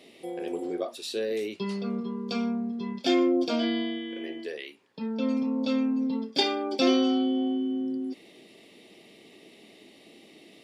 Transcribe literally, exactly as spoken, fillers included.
and then when you move up to C, and then D.